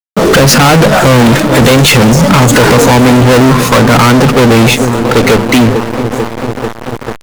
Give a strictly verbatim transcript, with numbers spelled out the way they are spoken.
Prasad earned attention after performing well for the Andhra Pradesh cricket team.